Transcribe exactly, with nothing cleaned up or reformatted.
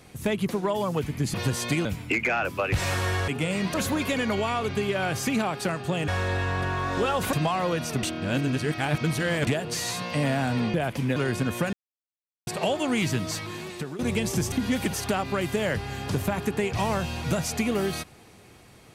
Thank you for rolling with it this, this Steelers. You got it, buddy. The game. First weekend in a while that the uh, Seahawks aren't playing. Well, for tomorrow it's the and then the happens Jets and afternoon and a friend. All the reasons to root against the Steelers. You could stop right there. The fact that they are the Steelers.